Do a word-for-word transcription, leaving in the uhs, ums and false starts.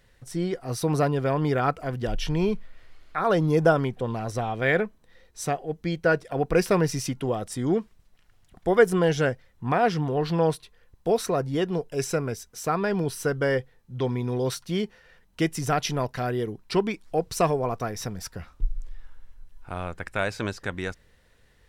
a som za ne veľmi rád a vďačný, ale nedá mi to na záver sa opýtať, alebo predstavme si situáciu, povedzme, že máš možnosť poslať jednu es em es samému sebe do minulosti, keď si začínal kariéru. Čo by obsahovala tá es em eska? A, tak tá es em eska by